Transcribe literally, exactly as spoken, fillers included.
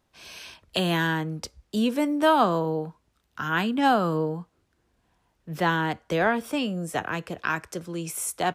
And even though I know that there are things that I could actively step